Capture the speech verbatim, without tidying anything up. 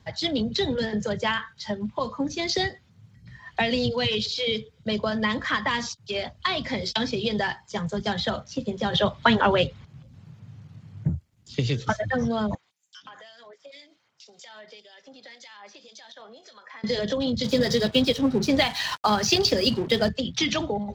知名政论作家陈破空先生，而另一位是美国南卡大学艾肯商学院的讲座教授谢田教授，欢迎二位。谢谢主持人。好的，那么好的，我先请教这个经济专家谢田教授，您怎么看这个中印之间的这个边界冲突？现在呃掀起了一股这个抵制中国